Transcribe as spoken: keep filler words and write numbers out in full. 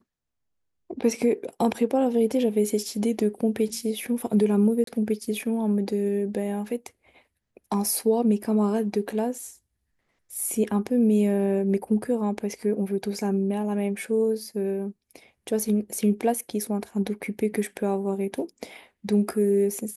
Parce que, en prépa, la vérité, j'avais cette idée de compétition, enfin, de la mauvaise compétition, en mode de, ben, en fait, en soi, mes camarades de classe, c'est un peu mes, euh, mes concurrents, parce qu'on veut tous la, mer- la même chose. euh, tu vois, c'est une, c'est une place qu'ils sont en train d'occuper que je peux avoir et tout. Donc, euh, c'est-